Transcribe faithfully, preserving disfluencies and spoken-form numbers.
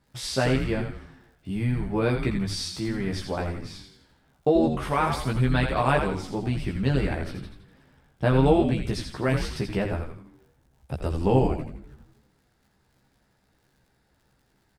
Saviour, you work in mysterious ways. All craftsmen who make idols will be humiliated. They will all be disgraced together. But the Lord